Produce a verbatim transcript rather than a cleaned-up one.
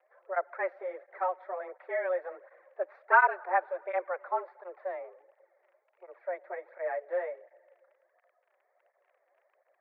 repressive cultural imperialism that started perhaps with the Emperor Constantine in three twenty-three A D.